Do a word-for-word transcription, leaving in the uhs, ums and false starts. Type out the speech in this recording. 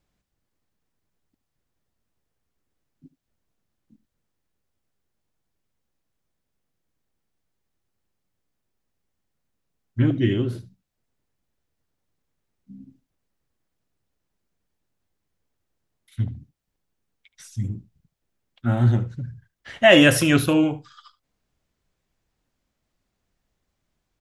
Meu Deus. Sim. Aham. É, e assim, eu sou.